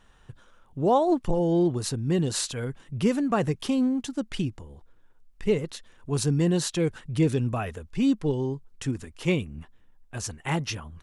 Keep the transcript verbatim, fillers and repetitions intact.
Walpole was a minister given by the king to the people. Pitt was a minister given by the people to the king as an adjunct.